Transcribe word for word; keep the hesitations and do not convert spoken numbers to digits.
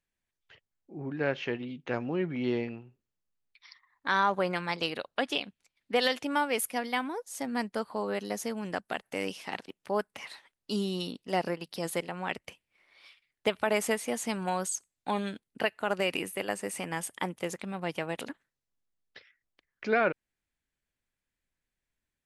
Hola, Charita, muy bien. Ah, bueno, me alegro. Oye, de la última vez que hablamos, se me antojó ver la segunda parte de Harry Potter y las Reliquias de la Muerte. ¿Te parece si hacemos un recorderis de las escenas antes de que me vaya a verla? Claro,